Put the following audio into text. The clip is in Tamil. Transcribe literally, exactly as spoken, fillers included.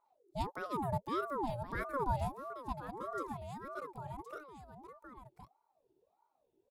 என் பையனோட பேருந்து முடிவை பார்க்கும்போது எனக்கு உண்மையாவே ஏமாத்திர போறேன்னு வந்துட போல இருக்கு.